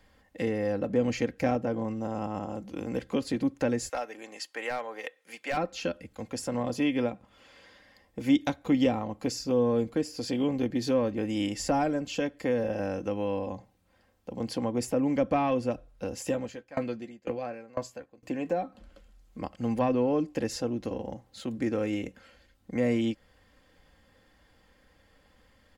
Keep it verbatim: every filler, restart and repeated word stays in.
e l'abbiamo cercata con, uh, nel corso di tutta l'estate, quindi speriamo che vi piaccia e con questa nuova sigla vi accogliamo questo, in questo secondo episodio di Silent Check. Eh, dopo, dopo insomma questa lunga pausa eh, stiamo cercando di ritrovare la nostra continuità, ma non vado oltre e saluto subito i miei